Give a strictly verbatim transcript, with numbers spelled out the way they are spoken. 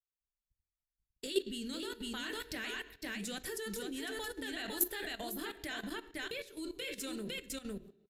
এই বিনোদন পার্কটায় যথাযথ নিরাপত্তা ব্যবস্থার অভাবটা বেশ উদ্বেগজনক।